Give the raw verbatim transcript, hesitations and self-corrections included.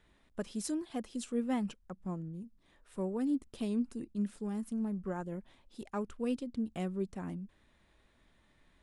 But he soon had his revenge upon me, for when it came to influencing my brother, he outwitted me every time.